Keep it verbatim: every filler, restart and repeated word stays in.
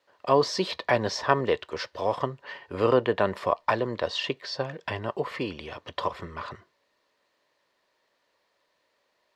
Aus Sicht eines Hamlet gesprochen, würde dann vor allem das Schicksal einer Ophelia betroffen machen.